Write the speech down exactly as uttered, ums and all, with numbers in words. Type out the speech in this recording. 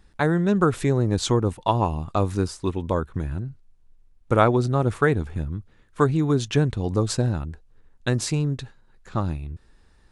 I remember feeling a sort of awe of this little dark man, but I was not afraid of him, for he was gentle though sad, and seemed kind.